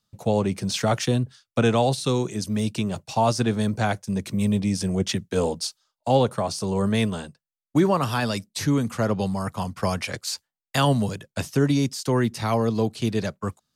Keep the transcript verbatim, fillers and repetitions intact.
quality construction, but it also is making a positive impact in the communities in which it builds all across the Lower Mainland. We want to highlight two incredible Marcom projects. Elmwood, a thirty-eight story tower located at Brook